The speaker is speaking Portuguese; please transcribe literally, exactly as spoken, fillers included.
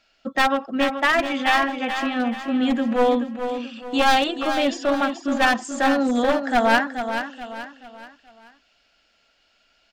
Tava com metade já, já tinha comido o bolo. E aí começou uma acusação louca lá.